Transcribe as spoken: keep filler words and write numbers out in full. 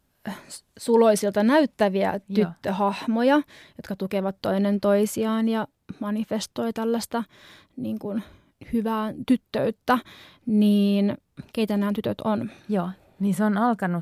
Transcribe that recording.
suloisilta näyttäviä tyttöhahmoja, Joo. jotka tukevat toinen toisiaan ja manifestoi tällaista niin kuin hyvää tyttöyttä, niin keitä nämä tytöt on? Joo, niin se on alkanut